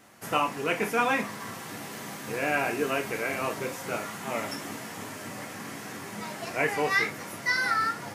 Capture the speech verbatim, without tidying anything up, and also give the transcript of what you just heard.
Stop. You like it, Sally? Yeah, you like it, eh? Oh, good stuff. All right. Nice hosting.